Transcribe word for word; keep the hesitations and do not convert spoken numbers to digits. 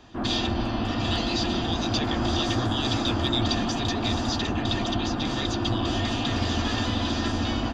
Ladies who bought the ticket would like to remind you that when you text the ticket, standard text messaging rates apply.